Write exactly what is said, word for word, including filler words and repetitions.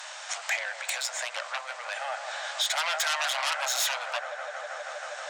repaired because the thing got really, really hot. So timeout timers are not necessarily better.